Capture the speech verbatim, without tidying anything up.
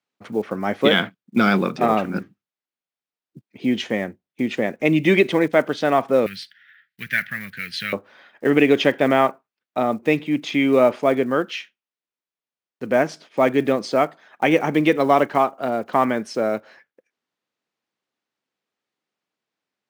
comfortable for my foot. Yeah, no, I love the Ultra Mitt. Um, huge fan, huge fan. And you do get twenty-five percent off those with that promo code. So everybody go check them out. Um, thank you to uh, Fly Good Merch. The best. Fly Good Don't Suck. I get, I've been getting a lot of co- uh, comments. Uh,